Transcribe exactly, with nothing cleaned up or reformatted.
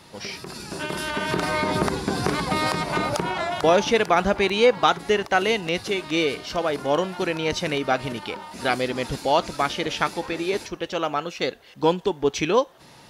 বয়সের বাধা পেরিয়ে বাদ্যের তালে নেচে গেয়ে সবাই বরণ করে নিয়েছেন এই বাঘিনীকে। গ্রামের মেঠো পথ বাঁশের সাঁকো পেরিয়ে ছুটে চলা মানুষের গন্তব্য ছিল